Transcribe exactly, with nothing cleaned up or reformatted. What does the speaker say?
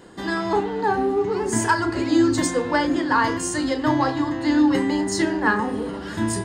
No one knows I look at you just the way you like, so you know what you'll do with me tonight. So